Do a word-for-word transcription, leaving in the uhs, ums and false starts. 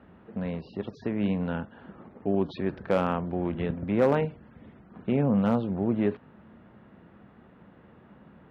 Сердцевина у цветка будет белой, и у нас будет